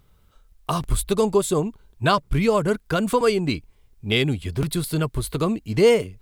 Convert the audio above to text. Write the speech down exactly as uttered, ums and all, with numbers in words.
ఆ పుస్తకం కోసం నా ప్రీ ఆర్డర్ కన్ఫర్మ్ అయింది. నేను ఎదురుచూస్తున్న పుస్తకం ఇదే.